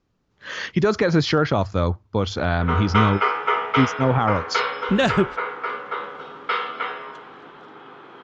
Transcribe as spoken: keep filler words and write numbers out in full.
He does get his shirt off, though, but um, he's no he's no Harold. No.